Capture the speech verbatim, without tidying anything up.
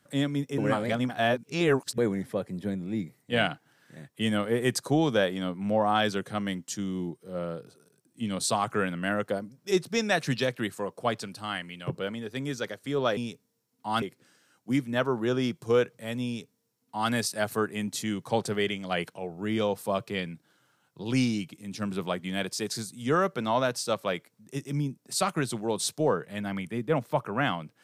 I mean, it, when I mean, at wait when you fucking join the league. Yeah, yeah. You know, it, it's cool that you know more eyes are coming to uh, you know soccer in America. It's been that trajectory for quite some time, you know. But I mean, the thing is, like, I feel like on we've never really put any honest effort into cultivating like a real fucking league in terms of like the United States, because Europe and all that stuff, like it, I mean, soccer is a world sport, and I mean they, they don't fuck around.